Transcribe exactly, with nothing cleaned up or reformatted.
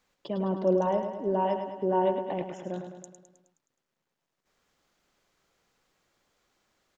chiamato Live Live Live Extra.